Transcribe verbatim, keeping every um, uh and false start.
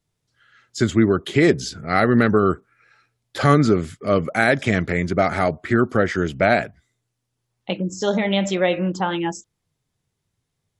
since we were kids. I remember tons of, of ad campaigns about how peer pressure is bad. I can still hear Nancy Reagan telling us,